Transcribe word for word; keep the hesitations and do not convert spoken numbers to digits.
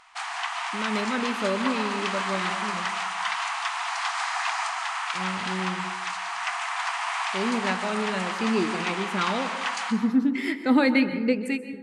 Mà nếu mà đi sớm thì bật vào nhạc này. Ừ, ừ. Thế thì là coi như là suy nghỉ cả ngày thứ sáu. Tôi định định sinh